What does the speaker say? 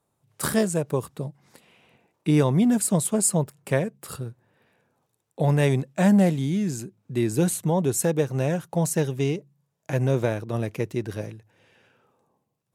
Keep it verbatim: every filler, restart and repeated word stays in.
très important. Et en mille neuf cent soixante-quatre, on a une analyse des ossements de Saint Bernard conservés à Nevers, dans la cathédrale.